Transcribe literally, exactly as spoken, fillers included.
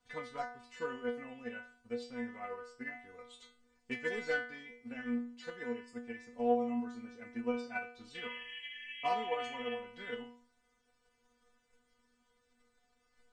comes back with true if and only if this thing evaluates the empty list. If it is empty, then trivially it's the case that all the numbers in this empty list add up to zero. Otherwise, what I want to do